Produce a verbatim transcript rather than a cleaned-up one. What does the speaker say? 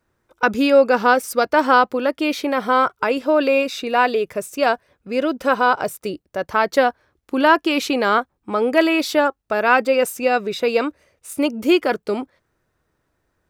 अभियोगः स्वतः पुलकेशिनः ऐहोले शिलालेखस्य विरुद्धः अस्ति तथा च पुलाकेशिना मङ्गलेश पराजयस्य विषयं स्निग्धीकर्तुं